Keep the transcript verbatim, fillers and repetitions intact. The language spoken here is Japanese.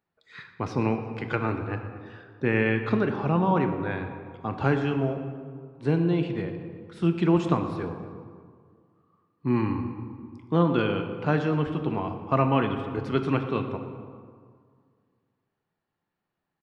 ま、その結果なんでね。で、かなり腹回りもね、あの、体重も前年比で数キロ落ちたんですよ。うん。なので、体重の人と、まあ、腹回りの人別々の人だったの。